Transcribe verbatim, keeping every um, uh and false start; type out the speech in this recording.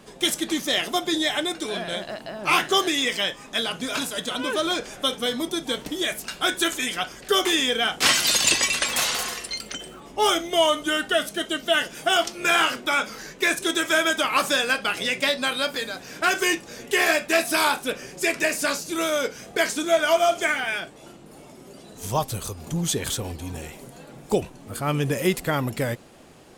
Qu'est-ce que tu ver? Wat ben je aan het doen? Uh, uh, uh, ah, kom hier. En laat nu alles uit je handen vallen, want wij moeten de pièce uitserveren. Kom hier. Oh mon Dieu, qu'est-ce que tu fais? Oh merde! Qu'est-ce que tu fais met ton affaire? Laat maar, je kijkt naar naar binnen. En vite, quel désastre! C'est désastreux! Personnel Hollandais! Wat een gedoe, zegt zo'n diner. Kom, dan gaan we in de eetkamer kijken.